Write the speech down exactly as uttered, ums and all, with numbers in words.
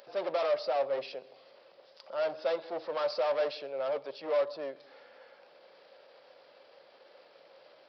Think about our salvation. I'm thankful for my salvation, and I hope that you are too.